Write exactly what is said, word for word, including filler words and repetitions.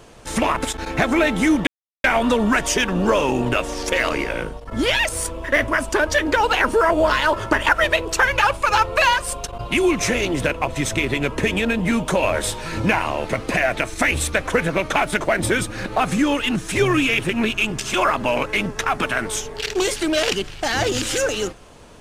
Flops have led you down the wretched road of failure. Yes! It was touch and go there for a while, but everything turned out for the best! You will change that obfuscating opinion in due course. Now prepare to face the critical consequences of your infuriatingly incurable incompetence. Mister Maggot, I assure you,